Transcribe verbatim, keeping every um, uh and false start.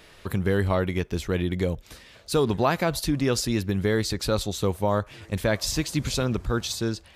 Working very hard to get this ready to go. So the Black Ops two D L C has been very successful so far. In fact, sixty percent of the purchases